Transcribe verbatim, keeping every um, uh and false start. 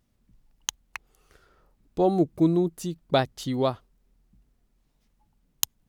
Pomukunu ti kpaciwa.